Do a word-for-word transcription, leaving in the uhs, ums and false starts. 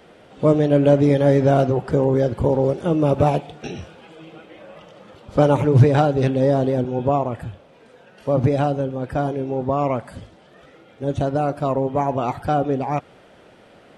ومن الذين إذا ذكروا يذكرون. أما بعد، فنحن في هذه الليالي المباركة وفي هذا المكان المبارك نتذاكر بعض أحكام العقل